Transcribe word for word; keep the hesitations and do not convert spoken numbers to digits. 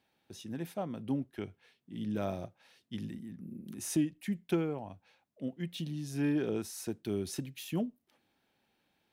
assassiner les femmes. Donc, il a, il, il, ses tuteurs ont utilisé euh, cette séduction